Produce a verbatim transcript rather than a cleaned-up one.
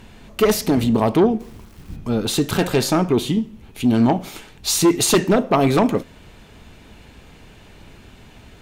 Qu'est-ce qu'un vibrato ? euh, C'est très très simple aussi, finalement. C'est cette note, par exemple,